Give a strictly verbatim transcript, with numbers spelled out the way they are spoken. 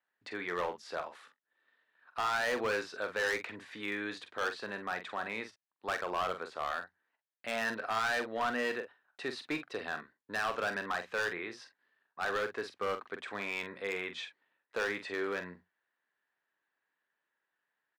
two-year-old self. I was a very confused person in my twenties, like a lot of us are, and I wanted to speak to him. Now that I'm in my thirties, I wrote this book between age thirty-two and